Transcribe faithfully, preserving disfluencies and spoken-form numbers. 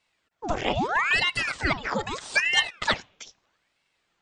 Vorrei fare il telefonico del signor Party.